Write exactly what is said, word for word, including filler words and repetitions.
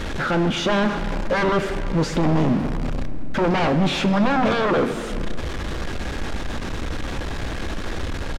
חמישה אלף מוסלמים. כלומר, מ-שמונים אלף